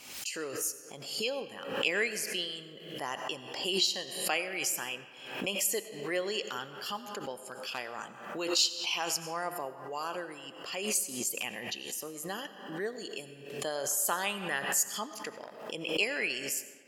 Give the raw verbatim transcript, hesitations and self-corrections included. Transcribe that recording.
truths and heal them. Aries being that impatient, fiery sign makes it really uncomfortable for Chiron, which has more of a watery Pisces energy. So he's not really in the sign that's comfortable. In Aries,